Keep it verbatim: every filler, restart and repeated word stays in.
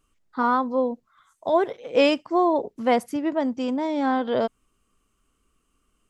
हाँ वो, और एक वो वैसी भी बनती है ना यार,